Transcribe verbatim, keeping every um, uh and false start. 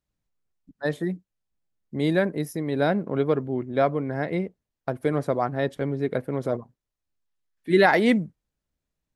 ماشي. ميلان، اي سي ميلان، وليفربول لعبوا النهائي ألفين وسبعة، نهائي تشامبيونز ليج ألفين وسبعة. في لعيب